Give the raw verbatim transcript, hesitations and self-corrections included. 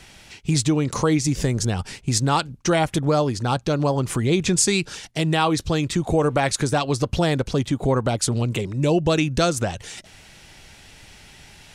He's doing crazy things now. He's not drafted well. He's not done well in free agency. And now he's playing two quarterbacks because that was the plan, to play two quarterbacks in one game. Nobody does that.